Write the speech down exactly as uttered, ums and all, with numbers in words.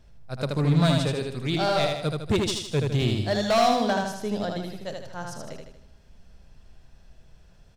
ataupun remind each other to read uh, a page a day. A long lasting or difficult task or activity.